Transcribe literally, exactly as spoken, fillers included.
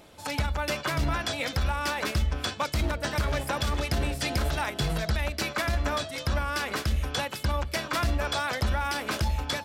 See, I like a man named Fly, but you not gonna waste someone with me, sing a slide. Say, baby girl, don't you cry. Let's smoke and run the bar dry.